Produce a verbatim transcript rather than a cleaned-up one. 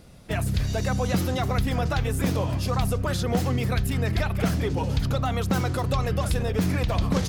Таке пояснення в графі мета візиту. Щоразу пишемо у міграційних картках типу. Шкода, між нами кордони досі не відкрито. Хоч